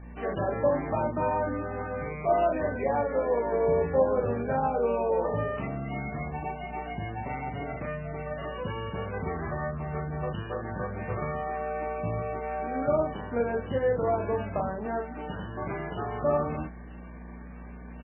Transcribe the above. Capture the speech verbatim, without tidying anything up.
Por el diablo, por un lado. Los que del cielo acompañan son